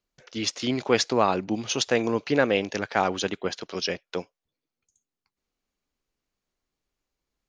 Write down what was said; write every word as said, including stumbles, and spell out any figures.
Gli artisti in questo album sostengono pienamente la causa di questo progetto.